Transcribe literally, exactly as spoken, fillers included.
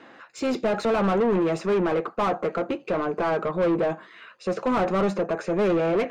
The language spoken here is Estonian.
Siis peaks olema Luunjas võimalik paate ka pikemalt aega hoida, sest kohad varustatakse vee ja